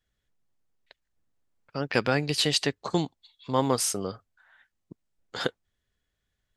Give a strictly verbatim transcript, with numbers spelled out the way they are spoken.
Kanka ben geçen işte kum mamasını